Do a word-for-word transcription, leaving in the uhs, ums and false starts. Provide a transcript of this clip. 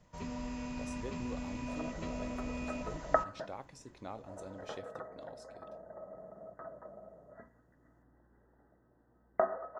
Das wird nur eintreten, wenn vom Präsidenten ein starkes Signal an seine Beschäftigten ausgeht.